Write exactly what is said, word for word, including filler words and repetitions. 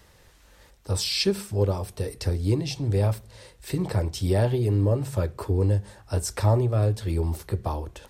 Das Schiff wurde auf der italienischen Werft Fincantieri in Monfalcone als Carnival Triumph gebaut.